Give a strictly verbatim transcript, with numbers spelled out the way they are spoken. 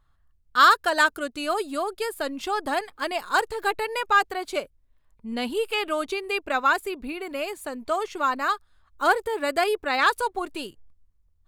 આ કલાકૃતિઓ યોગ્ય સંશોધન અને અર્થઘટનને પાત્ર છે, નહીં કે રોજિંદી પ્રવાસી ભીડને સંતોષવાના અર્ધહૃદયી પ્રયાસો પૂરતી.